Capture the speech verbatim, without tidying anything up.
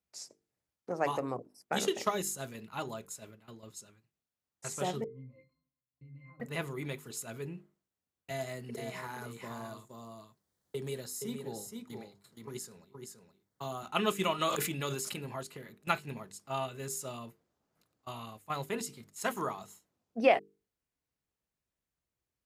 was like uh, the most. You should try Seven. I like Seven. I love Seven. Especially Seven? The remake. They have a remake for Seven, and they have, they, have uh, uh, they made a sequel, made a sequel remake, remake recently. Recently, uh, I don't know if you don't know if you know this Kingdom Hearts character, not Kingdom Hearts. Uh, this uh, uh, Final Fantasy character, Sephiroth. Yeah.